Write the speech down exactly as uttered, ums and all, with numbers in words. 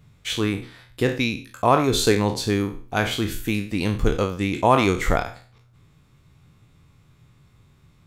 actually get the audio signal to actually feed the input of the audio track.